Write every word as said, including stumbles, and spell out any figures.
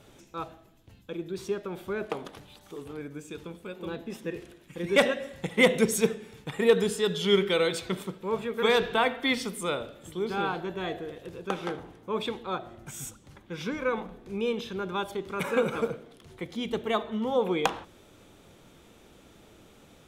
А, редусетом фетом. Что за редусетом фетом? Написано редусет... Редусет... Редусет жир, короче. В общем, короче... Фет так пишется, слышишь? Да, да, да, это, это, это жир. В общем, а, с жиром меньше на двадцать пять процентов. Какие-то прям новые...